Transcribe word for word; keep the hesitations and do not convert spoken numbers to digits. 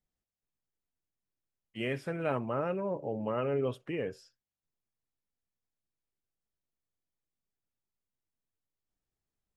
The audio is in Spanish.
¿Pies en la mano o mano en los pies?